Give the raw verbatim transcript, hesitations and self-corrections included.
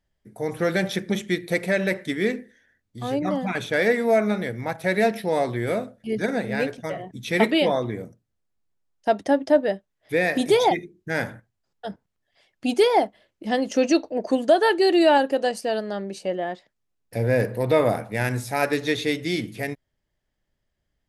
Kontrolden çıkmış bir tekerlek gibi yandan Aynen. aşağıya yuvarlanıyor. Materyal çoğalıyor, değil mi? Yani kon- Kesinlikle. içerik Tabii. çoğalıyor. Tabii tabii tabii. Ve Bir de içi, he, bir de hani çocuk okulda da görüyor arkadaşlarından bir şeyler. evet, o da var. Yani sadece şey değil,